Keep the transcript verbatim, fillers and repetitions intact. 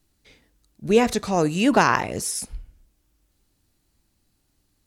We have to call you guys